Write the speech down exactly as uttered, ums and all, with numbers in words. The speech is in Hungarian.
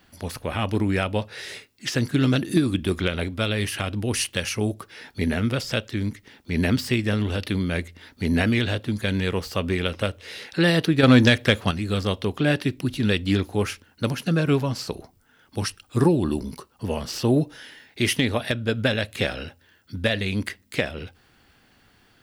Moszkva háborújába, hiszen különben ők döglenek bele, és hát bocs tesók, mi nem veszhetünk, mi nem szégyenülhetünk meg, mi nem élhetünk ennél rosszabb életet. Lehet ugyan, hogy nektek van igazatok, lehet, hogy Putyin egy gyilkos, de most nem erről van szó. Most rólunk van szó, és néha ebbe bele kell, belénk kell.